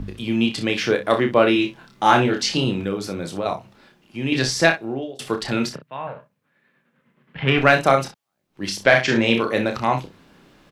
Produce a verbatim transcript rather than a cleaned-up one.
you need to make sure that everybody on your team knows them as well. You need to set rules for tenants to follow. Pay rent on time. Respect your neighbor in the conflict.